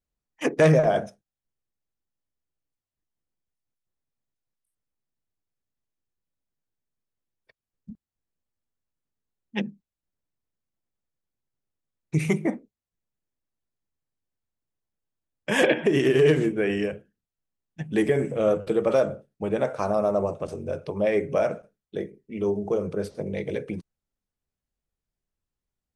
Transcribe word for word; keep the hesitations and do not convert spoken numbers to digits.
नहीं यार। ये भी सही है। लेकिन अ, तुझे पता है, मुझे ना खाना बनाना बहुत पसंद है, तो मैं एक बार लाइक लोगों को इम्प्रेस करने के लिए